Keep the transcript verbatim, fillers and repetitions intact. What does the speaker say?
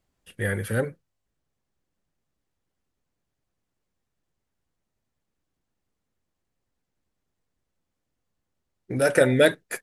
يعني فاهم. ده كان ماك.